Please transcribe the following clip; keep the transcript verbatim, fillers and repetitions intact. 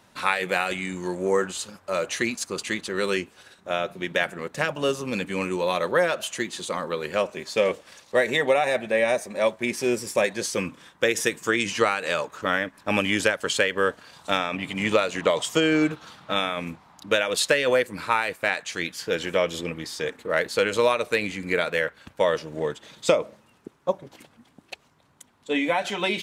high value rewards uh, treats, because treats are really uh, can be bad for the metabolism, and if you want to do a lot of reps, treats just aren't really healthy. So right here, what I have today, I have some elk pieces. It's like just some basic freeze-dried elk, right? I'm going to use that for Saber. Um, you can utilize your dog's food, um, but I would stay away from high-fat treats because your dog is going to be sick, right? So there's a lot of things you can get out there as far as rewards. So, okay. So you got your leash.